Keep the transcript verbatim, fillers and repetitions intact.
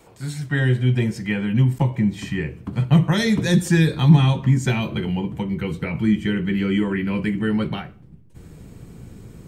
Just experience new things together, new fucking shit. All right, that's it. I'm out. Peace out like a motherfucking Cub Scout. Please share the video. You already know. Thank you very much. Bye.